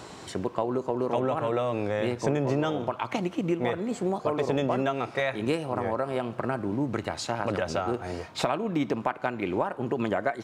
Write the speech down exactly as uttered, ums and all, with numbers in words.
sebut kaula-kaula rombongan. Kaula-kaula nggih. Senin Jinang. Akeh niki di luar ini semua kaula Senin Jinang akeh. Nggih, orang-orang yang pernah dulu berjasa. Berjasa. Selalu ditempatkan di luar untuk menjaga